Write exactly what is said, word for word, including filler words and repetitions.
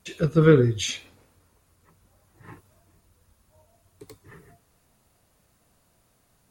Of the village.